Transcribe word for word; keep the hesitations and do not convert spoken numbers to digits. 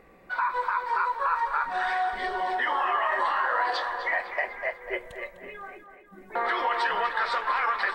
You are a pirate. Do what you want, because a pirate is